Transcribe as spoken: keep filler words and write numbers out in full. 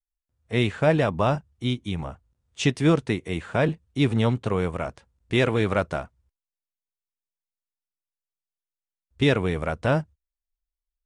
Эйхаль Аба и Има. Четвертый Эйхаль, и в нем трое врат. Первые врата. Первые врата